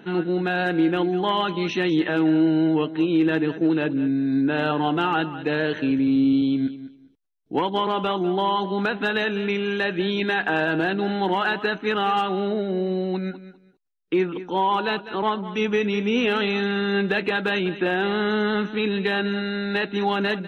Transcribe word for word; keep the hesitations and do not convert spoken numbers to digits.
عنهما من الله شيئا وقيل ادخلا النار مع الداخلين وضرب الله مثلا للذين آمنوا امرأة فرعون إذ قالت رب ابن لي عندك بيتا في الجنة ونجني